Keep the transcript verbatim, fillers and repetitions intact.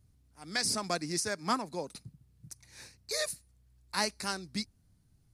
I met somebody. He said, man of God, if I can be